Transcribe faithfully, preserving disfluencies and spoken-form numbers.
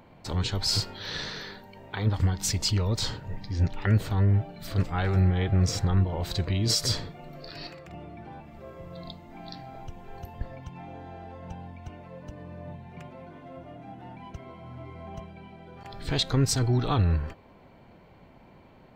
Aber ich habe es einfach mal zitiert, diesen Anfang von Iron Maidens Number of the Beast. Vielleicht kommt es ja gut an.